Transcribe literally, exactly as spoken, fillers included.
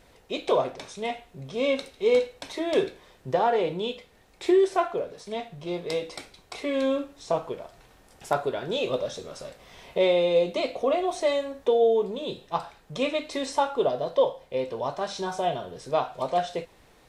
it が入ってますね。give it to 誰に to 桜ですね。give it to 桜。桜に渡してください。えー、で、これの先頭に、あ、give it to 桜だと、えっと、渡しなさいなのですが、渡して